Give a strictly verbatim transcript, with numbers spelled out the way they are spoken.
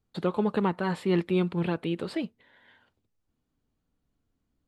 Nosotros como que matar así el tiempo un ratito, sí.